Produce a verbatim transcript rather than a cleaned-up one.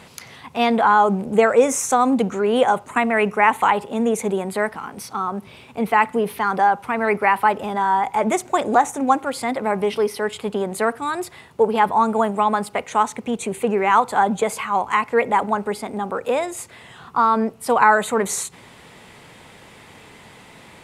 And uh, there is some degree of primary graphite in these Hadean zircons. Um, in fact, we've found a primary graphite in, a, at this point, less than one percent of our visually searched Hadean zircons, but we have ongoing Raman spectroscopy to figure out uh, just how accurate that one percent number is. Um, so our sort of